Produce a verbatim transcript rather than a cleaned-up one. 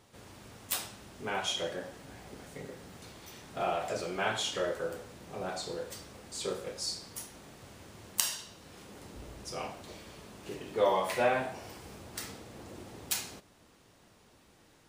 match striker, my finger, uh, as a match striker on that sort of surface. So get it to go off that.